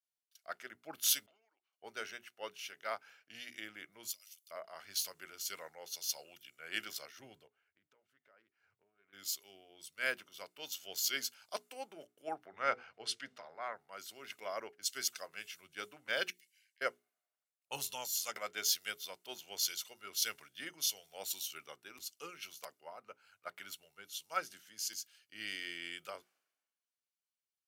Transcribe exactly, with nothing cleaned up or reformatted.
aquele porto seguro onde a gente pode chegar e ele nos ajudar a restabelecer a nossa saúde, né? Eles ajudam. Então fica aí eles, os médicos, a todos vocês, a todo o corpo, né, hospitalar, mas hoje, claro, especificamente no Dia do Médico, é os nossos agradecimentos a todos vocês, como eu sempre digo, são nossos verdadeiros anjos da guarda naqueles momentos mais difíceis e da